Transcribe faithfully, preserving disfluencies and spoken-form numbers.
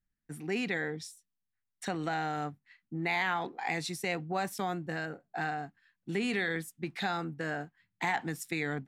as leaders to love. Now, as you said, what's on the uh, leaders become the atmosphere,